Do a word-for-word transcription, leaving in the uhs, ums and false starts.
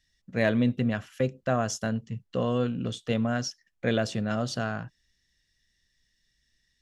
realmente me afecta bastante todos los temas relacionados a